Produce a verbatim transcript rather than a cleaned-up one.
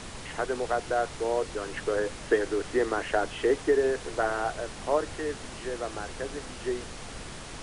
مشهد مقدس با دانشگاه فردوسی مشهد شکل گرفت و پارک ویژه و مرکز ویژه‌ای